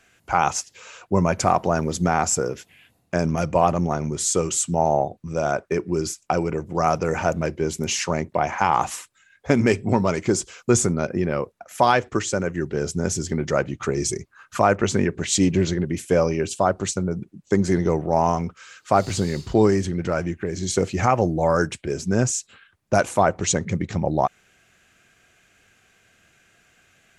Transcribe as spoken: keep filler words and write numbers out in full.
past where my top line was massive and my bottom line was so small that it was, I would have rather had my business shrank by half and make more money. Because listen, uh, you know, five percent of your business is going to drive you crazy. five percent of your procedures are going to be failures. five percent of things are going to go wrong. five percent of your employees are going to drive you crazy. So if you have a large business, that five percent can become a lot.